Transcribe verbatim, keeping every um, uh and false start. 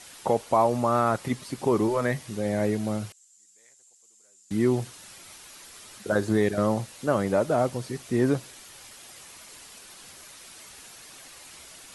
copar uma tríplice coroa, né? Ganhar aí uma Rio, Brasileirão. Não, ainda dá, com certeza.